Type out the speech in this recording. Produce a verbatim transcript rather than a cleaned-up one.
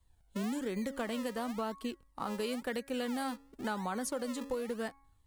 இன்னும் ரெண்டு கடைங்க தான் பாக்கி. அங்கேயும் கிடைக்கலன்னா நான் மனசுடைஞ்சு போயிடுவேன்.